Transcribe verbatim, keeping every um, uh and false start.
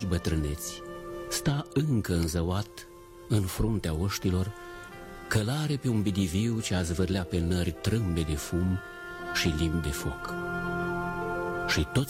bătrâneți, sta încă înzăuat în fruntea oștilor, călare pe un bidiviu ce a zvârlea pe nări trâmbe de fum și limbi de foc. Și toți